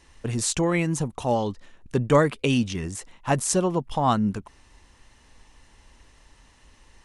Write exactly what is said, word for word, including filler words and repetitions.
what historians have called the Dark Ages had settled upon the